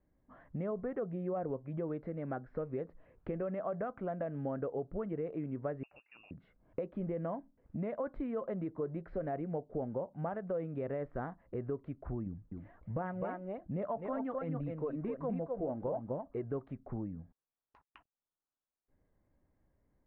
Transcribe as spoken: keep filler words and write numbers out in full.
Ne obedo gi ywaruok gi jowetene mag Soviet kendo ne odok London mondo opuonjre e University College. E kindeno, ne otiyo e ndiko dictionary mokwongo mar dho Ingresa e dho Kikuyu. Bang'e, ne okonyo e ndiko ndiko mokwongo e dho Kikuyu.